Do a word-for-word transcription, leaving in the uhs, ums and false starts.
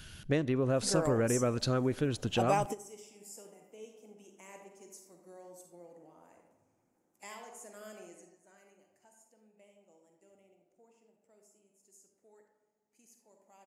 Mandy will have supper ready by the time we finish the job. About this issue so that they can be advocates for girls worldwide. Alex Anani is designing a custom bangle and donating a portion of proceeds to support Peace Corps projects.